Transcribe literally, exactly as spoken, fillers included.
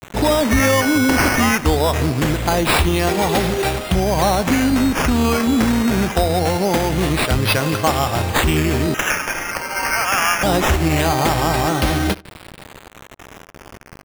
花香是恋爱声，满面春风，双双下情声。